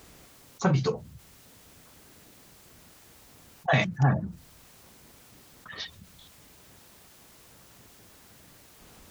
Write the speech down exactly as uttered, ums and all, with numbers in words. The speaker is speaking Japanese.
サビト。はい、はい。